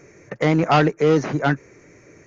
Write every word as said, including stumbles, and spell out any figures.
At any early age he